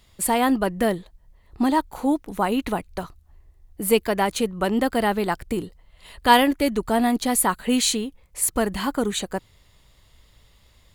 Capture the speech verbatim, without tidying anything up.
व्यवसायांबद्दल मला खूप वाईट वाटतं, जे कदाचित बंद करावे लागतील कारण ते दुकानांच्या साखळीशी स्पर्धा करू शकत.